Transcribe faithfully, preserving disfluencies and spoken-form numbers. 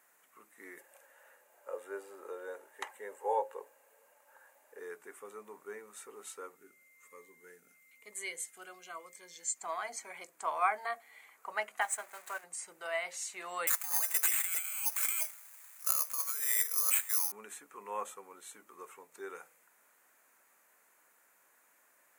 porque às vezes é, quem volta é, tem fazendo bem, você recebe, faz o bem, né? Quer dizer, se foram já outras gestões, o senhor retorna. Como é que está Santo Antônio do Sudoeste hoje? Está muito diferente? Não, também, eu acho que o município nosso é o município da fronteira